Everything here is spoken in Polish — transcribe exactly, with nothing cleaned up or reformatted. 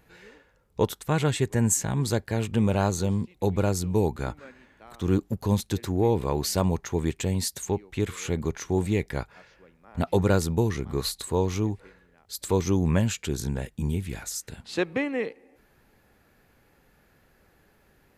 Odtwarza się ten sam za każdym razem obraz Boga, który ukonstytuował samo człowieczeństwo pierwszego człowieka. Na obraz Boży go stworzył, stworzył mężczyznę i niewiastę.